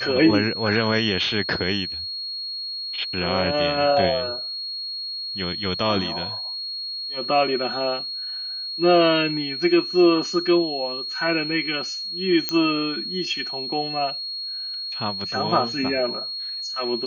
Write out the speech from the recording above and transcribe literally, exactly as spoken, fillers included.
可以。我认我认为也是可以的，十二点，对，呃，有有道理的。哦，有道理的哈。那你这个字是跟我猜的那个“玉”字异曲同工吗？差不想法是一多吧。样的，差不多。